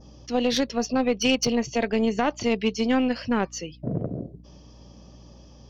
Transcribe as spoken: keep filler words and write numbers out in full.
лежит в основе деятельности Организации Объединенных Наций.